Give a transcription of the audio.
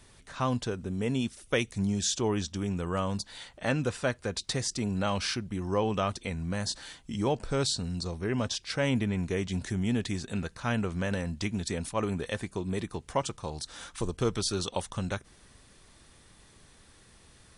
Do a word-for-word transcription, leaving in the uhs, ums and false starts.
counter the many fake news stories doing the rounds and the fact that testing now should be rolled out en masse, your persons are very much trained in engaging communities in the kind of manner and dignity and following the ethical medical protocols for the purposes of conducting